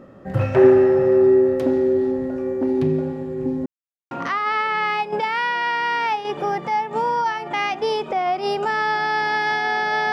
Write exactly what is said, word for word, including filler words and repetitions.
Andai ku terbuang tak diterima.